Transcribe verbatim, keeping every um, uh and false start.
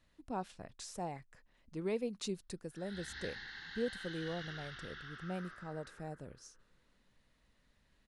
Perfect sack. The Raven Chief took a slender stick, beautifully ornamented with many colored feathers.